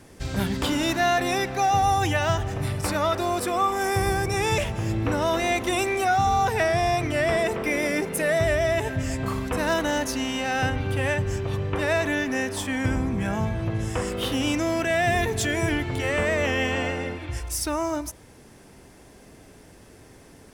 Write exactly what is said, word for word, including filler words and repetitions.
널 기다릴 거야. 늦어도 좋으니 너의 긴 여행의 끝에 고단하지 않게 어깨를 내주며 이 노래를 줄게. So I'm